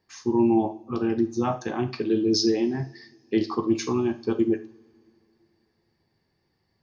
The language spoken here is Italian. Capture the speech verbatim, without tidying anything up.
furono realizzate anche le lesene e il cornicione per rimettere